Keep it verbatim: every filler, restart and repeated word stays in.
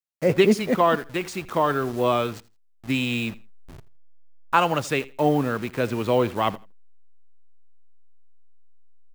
Dixie Carter. Dixie Carter was the, I don't want to say owner because it was always Robert.